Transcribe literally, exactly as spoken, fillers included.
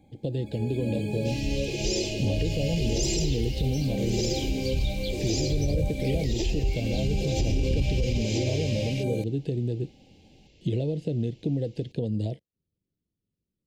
இருப்பதை கண்டு கொண்டார் போதும். மறுகாலம் வெளிச்சமும் வெளிச்சமும் மறைந்தது. சிறிது நேரத்துக்கெல்லாம் விஸ்வர் தடாகத்தின் பக்கத்துகளின் வழியாக நடந்து வருவது தெரிந்தது. இளவரசர் நிற்கும் இடத்திற்கு வந்தார்.